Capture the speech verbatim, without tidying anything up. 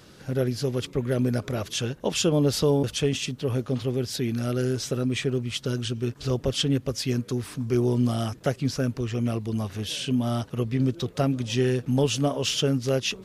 realizować programy naprawcze. Owszem, one są w części trochę kontrowersyjne, ale staramy się robić tak, żeby zaopatrzenie pacjentów było na takim samym poziomie albo na wyższym, a robimy to tam, gdzie można oszczędzać,